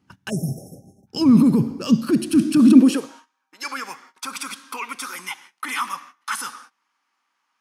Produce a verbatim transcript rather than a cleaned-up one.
아이고, 어이구, 그, 저, 저기 좀 보시오. 여보, 여보, 저기, 저기 돌부처가 있네. 그래, 한번 가서